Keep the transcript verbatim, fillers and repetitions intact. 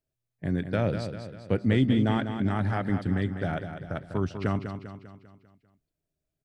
And it does, but maybe not not having to make that that first jump